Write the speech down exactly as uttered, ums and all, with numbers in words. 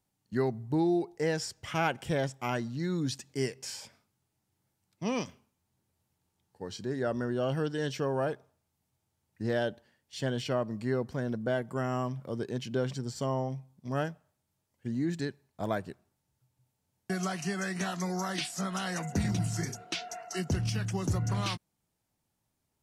Your Boo S podcast, I used it. Hmm. Of course you did. Y'all remember, y'all heard the intro, right? You had Shannon Sharpe and Gil playing the background of the introduction to the song, right? He used it. I like it. Like it ain't got no rights and I abuse it. If the check was a bomb.